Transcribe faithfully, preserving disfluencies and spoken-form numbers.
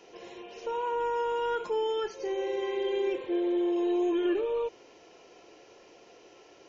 Facus tecum